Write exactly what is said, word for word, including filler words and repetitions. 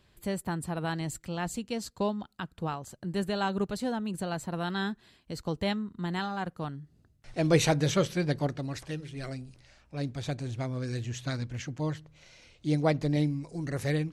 tant sardanes clàssiques com actuals. Des de l'agrupació d'Amics de la Sardana escoltem Manel Alarcón. Hem baixat de sostre, d'acord amb els temps, ja l'any passat ens vam haver d'ajustar de pressupost i enguany tenim un referent